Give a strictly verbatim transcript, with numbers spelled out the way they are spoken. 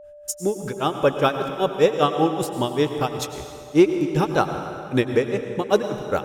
સમૂહ ગ્રામ પંચાયતમાં બે ગામોનો સમાવેશ થાય છે. એક ઇટાટા અને બે માદરપુરા.